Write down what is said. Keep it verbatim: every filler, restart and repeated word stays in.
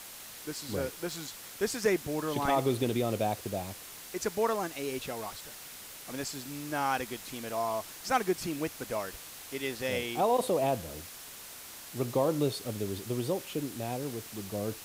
This is right. a this is this is a borderline. Chicago's going to be on a back-to-back. It's a borderline A H L roster. I mean, this is not a good team at all. It's not a good team with Bedard. It is a. Right. I'll also add though, regardless of the res- the result, shouldn't matter with regard